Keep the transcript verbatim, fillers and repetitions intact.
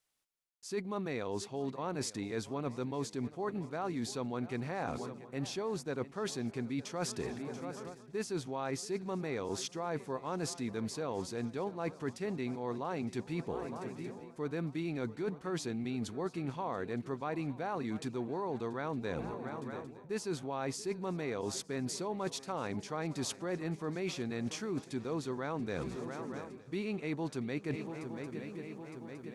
Sigma males hold honesty as one of the most important values someone can have, and shows that a person can be trusted. This is why Sigma males strive for honesty themselves and don't like pretending or lying to people. For them, being a good person means working hard and providing value to the world around them. This is why Sigma males spend so much time trying to spread information and truth to those around them. Being able to make it